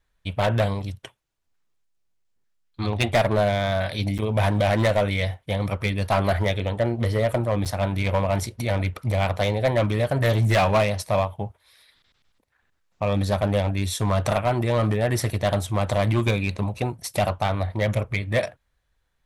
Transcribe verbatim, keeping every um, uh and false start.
di Padang gitu. Mungkin karena ini juga bahan-bahannya kali ya, yang berbeda tanahnya gitu kan. Biasanya kan kalau misalkan di rumah makan yang di Jakarta ini kan ngambilnya kan dari Jawa ya setahu aku. Kalau misalkan yang di Sumatera kan dia ngambilnya di sekitaran Sumatera juga gitu. Mungkin secara tanahnya berbeda,